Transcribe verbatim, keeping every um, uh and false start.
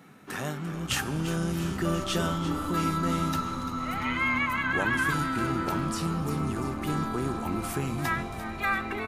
弹出了一个张惠妹，王菲变王靖雯又变回王菲。